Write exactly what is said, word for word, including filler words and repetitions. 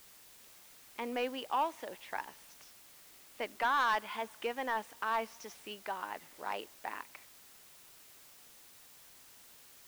And may we also trust that God has given us eyes to see God right back.